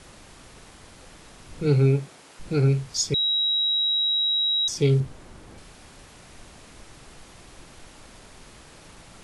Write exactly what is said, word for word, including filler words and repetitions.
Uhum, uhum, sim, sim.